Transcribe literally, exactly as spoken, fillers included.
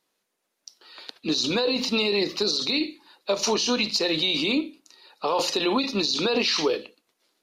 Nezmer i tniri d tiẓgi, afus ur yettergigi, ɣef telwit nezmer i ccwal.